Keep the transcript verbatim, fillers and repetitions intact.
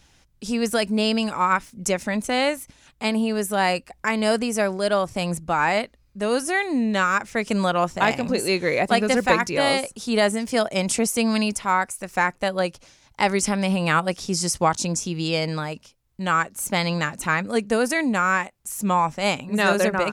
he was like naming off differences, and he was like, I know these are little things, but those are not freaking little things. I completely agree. I think like, those are big deals. The fact that he doesn't feel interesting when he talks, the fact that like every time they hang out, like he's just watching T V and like not spending that time. Like those are not small things. No, those they're are not. Big